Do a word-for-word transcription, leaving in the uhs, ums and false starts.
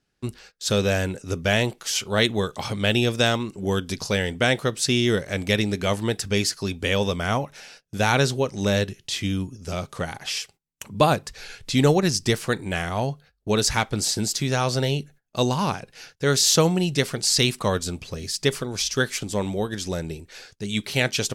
So then the banks, right, were many of them were declaring bankruptcy or, and getting the government to basically bail them out. That is what led to the crash. But do you know what is different now? What has happened since two thousand eight? A lot. There are so many different safeguards in place, different restrictions on mortgage lending that you can't just